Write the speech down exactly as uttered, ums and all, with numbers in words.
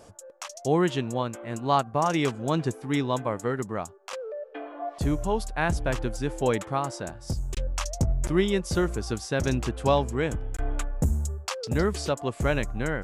Origin one and lot body of one to three lumbar vertebra. two Post aspect of xiphoid process. three Inch surface of seven to twelve rib. Nerve subplephrenic nerve.